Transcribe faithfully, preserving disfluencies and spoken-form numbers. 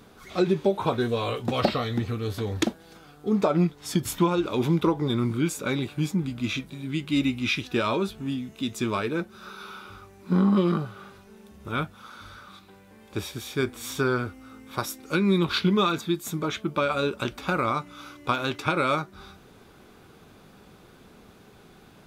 alte Bock hatte war wahrscheinlich oder so. Und dann sitzt du halt auf dem Trockenen und willst eigentlich wissen, wie, wie geht die Geschichte aus, wie geht sie weiter. Ja, das ist jetzt äh, fast irgendwie noch schlimmer als wie zum Beispiel bei Al Alterra. Bei Alterra